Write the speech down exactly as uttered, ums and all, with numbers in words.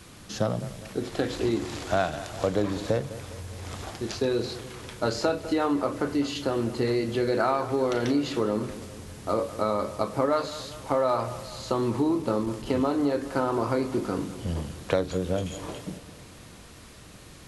Salam. It's text eight. Ah, what does it say? It says, Asatyam apratishtam te jagadahur aparas para sambhutam kemanyat kama haitukam. Translation.